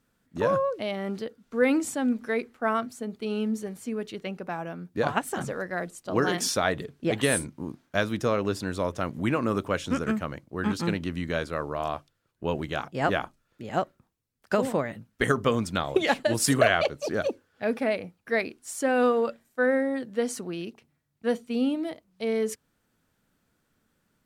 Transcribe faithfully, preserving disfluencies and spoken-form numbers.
Yeah. And bring some great prompts and themes and see what you think about them. Yeah. Awesome. As it regards to We're Lent. excited. Yes. Again, as we tell our listeners all the time, we don't know the questions Mm-mm. that are coming. We're Mm-mm. just going to give you guys our raw, what we got. Yep. Yeah. Yep. Go cool. for it. Bare bones knowledge. Yes. We'll see what happens. Yeah. Okay, great. So for this week, the theme is